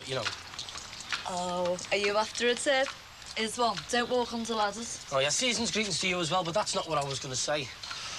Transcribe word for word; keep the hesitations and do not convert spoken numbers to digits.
You know. Oh, are you after a tip? Is one. Don't walk onto ladders. Oh, yeah, season's greetings to you as well, but that's not what I was going to say.